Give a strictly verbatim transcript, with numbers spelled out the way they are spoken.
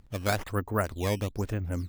A vast regret welled up within him.